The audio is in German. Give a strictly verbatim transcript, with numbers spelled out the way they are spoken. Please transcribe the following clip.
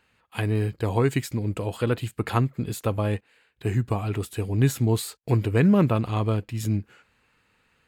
Eine der häufigsten und auch relativ bekannten ist dabei der Hyperaldosteronismus. Und wenn man dann aber diesen